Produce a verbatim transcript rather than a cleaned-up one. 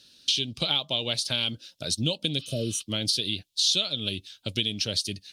put out by West Ham. That has not been the case. Man City certainly have been interested.